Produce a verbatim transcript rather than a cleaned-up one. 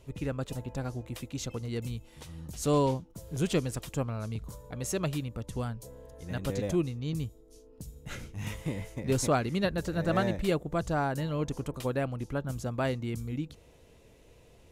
kile ambacho nakitaka kukifikisha kwenye jamii. So Zuchu ameweza kutoa malalamiko. Amesema hii ni part one. Na part two ni nini? Ndio swali. Mimi natamani pia kupata neno lolote kutoka kwa Diamond Platnumz ambaye ndiye mmiliki